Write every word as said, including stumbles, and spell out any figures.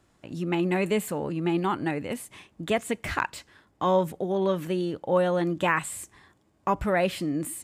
you may know this or you may not know this, gets a cut of all of the oil and gas operations